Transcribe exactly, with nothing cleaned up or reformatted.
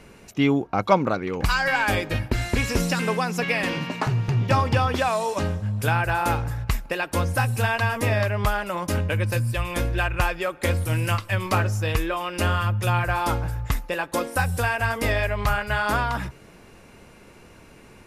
Estiu a Com Ràdio. All right, this is Chando once again. Yo, yo, yo, Clara, de la cosa clara, mi hermano. Regresión es la radio que suena en Barcelona. Clara, de la cosa clara, mi hermana.